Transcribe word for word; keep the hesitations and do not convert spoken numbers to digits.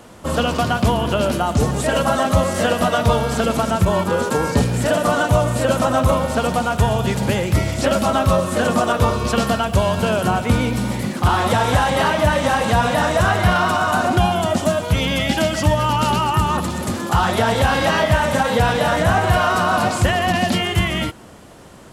C'est le fandango de l'amour, c'est le fandango, c'est le fandango, c'est le fandango de Beauvau. C'est le fandango, c'est le fandango, c'est le fandango du pays. C'est le fandango, c'est le fandango, c'est le fandango de la vie. Aïe aïe aïe aïe aïe aïe aïe aïe aïe aïe, notre cri de joie. Aïe aïe aïe aïe aïe aïe aïe aïe aïe.